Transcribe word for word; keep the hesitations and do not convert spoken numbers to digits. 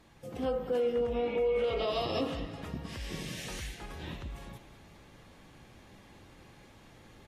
थक गई हूँ मैं बहुत ज्यादा।